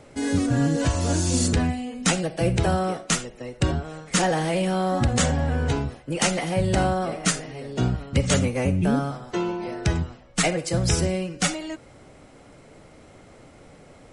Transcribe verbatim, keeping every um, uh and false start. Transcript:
Anh là tay to, khá là hay ho, nhưng anh lại hay lo để phần này gáy to. Em là trông xinh